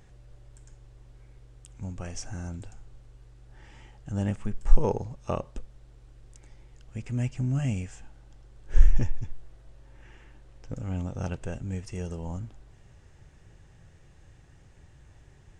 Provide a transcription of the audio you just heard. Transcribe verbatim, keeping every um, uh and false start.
one by his hand. And then if we pull up, we can make him wave. Turn around like that a bit, move the other one.